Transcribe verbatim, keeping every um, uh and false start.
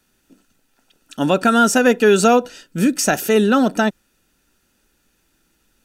On va commencer avec eux autres, vu que ça fait longtemps